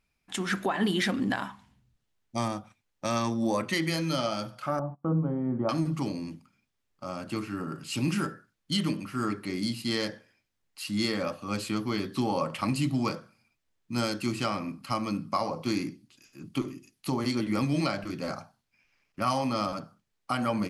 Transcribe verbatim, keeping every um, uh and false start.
就是管理什么的。啊，呃，我这边呢，它分为两种，呃，就是形式，一种是给一些企业和学会做长期顾问，那就像他们把我对对作为一个员工来对待啊，然后呢，按照每